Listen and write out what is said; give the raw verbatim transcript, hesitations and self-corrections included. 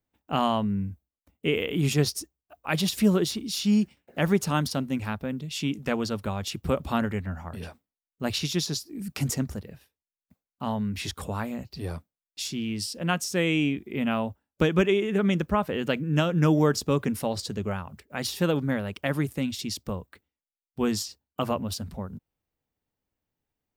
Um, it, you just, I just feel that she, she, every time something happened, she that was of God, she put pondered in her heart. Yeah. Like she's just, just contemplative. Um, she's quiet. Yeah. She's, and not to say, you know, but but it, I mean, the prophet is like no no word spoken falls to the ground. I just feel that with Mary, like everything she spoke was of utmost importance.